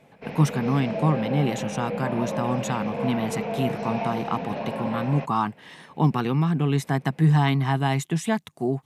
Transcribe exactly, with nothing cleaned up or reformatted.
Koska noin kolme neljäsosaa kaduista on saanut nimensä kirkon tai apottikunnan mukaan, on paljon mahdollista, että pyhäin häväistys jatkuu